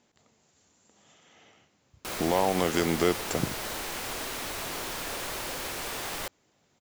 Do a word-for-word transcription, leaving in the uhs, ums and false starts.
клауна вендетта